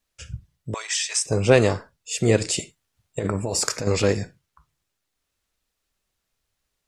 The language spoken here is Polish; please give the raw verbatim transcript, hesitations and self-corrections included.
Boisz się stężenia, śmierci, jak wosk tężeje.